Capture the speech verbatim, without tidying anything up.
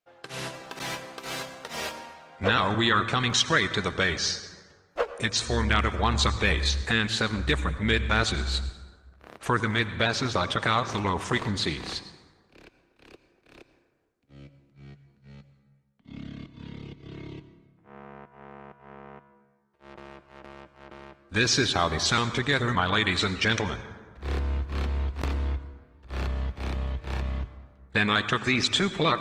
Now we are coming straight to the bass. It's formed out of one sub-bass and seven different mid-basses. For the mid-basses I took out the low frequencies. This is how they sound together, my ladies and gentlemen. Then I took these two plugs